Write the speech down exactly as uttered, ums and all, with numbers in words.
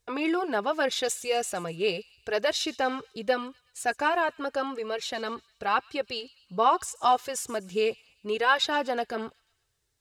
तमिळुनववर्षस्य समये प्रदर्शितम् इदं सकारात्मकं विमर्शनं प्राप्यापि बाक्स् आफिस् मध्ये निराशाजनकम्।